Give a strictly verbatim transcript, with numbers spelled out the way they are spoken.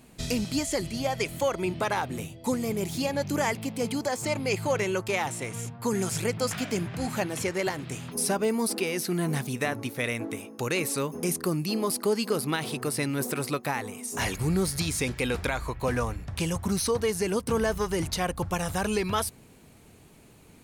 Empieza el día de forma imparable, con la energía natural que te ayuda a ser mejor en lo que haces, con los retos que te empujan hacia adelante. Sabemos que es una Navidad diferente, por eso escondimos códigos mágicos en nuestros locales. Algunos dicen que lo trajo Colón, que lo cruzó desde el otro lado del charco para darle más